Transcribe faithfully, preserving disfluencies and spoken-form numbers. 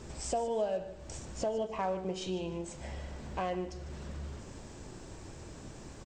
solar solar powered machines, and